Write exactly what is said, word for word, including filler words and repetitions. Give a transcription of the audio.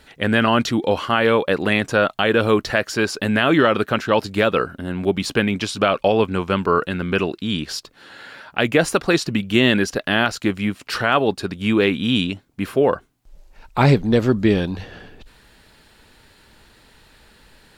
and then on to Ohio, Atlanta, Idaho, Texas, and now you're out of the country altogether, and we'll be spending just about all of November in the Middle East. I guess the place to begin is to ask if you've traveled to the U A E before. I have never been